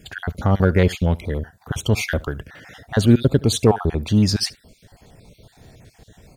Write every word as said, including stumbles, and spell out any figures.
of Congregational Care, Crystal Shepherd, as we look at the story of Jesus